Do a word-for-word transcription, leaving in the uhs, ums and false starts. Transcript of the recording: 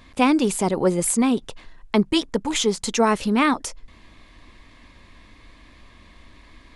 Sandy said it was a snake and beat the bushes to drive him out.